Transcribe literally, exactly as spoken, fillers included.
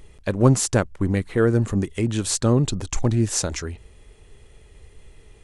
At one step we may carry them from the age of stone to the twentieth century.